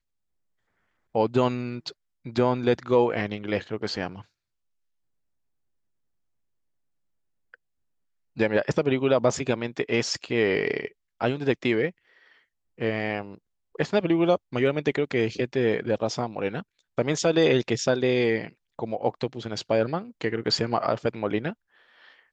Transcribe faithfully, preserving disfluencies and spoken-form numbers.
O Don't, Don't Let Go en inglés, creo que se llama. Ya, mira, esta película básicamente es que hay un detective. em, es una película mayormente creo que de gente de, de raza morena. También sale el que sale como Octopus en Spider-Man, que creo que se llama Alfred Molina.